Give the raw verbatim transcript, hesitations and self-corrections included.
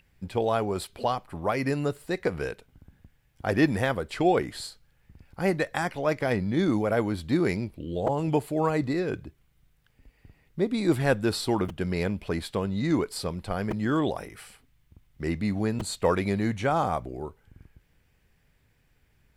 until I was plopped right in the thick of it. I didn't have a choice. I had to act like I knew what I was doing long before I did. Maybe you've had this sort of demand placed on you at some time in your life. Maybe when starting a new job, or